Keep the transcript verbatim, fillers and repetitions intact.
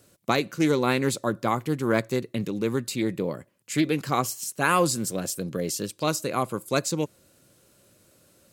Bite Clear aligners are doctor-directed and delivered to your door. Treatment costs thousands less than braces, plus they offer flexible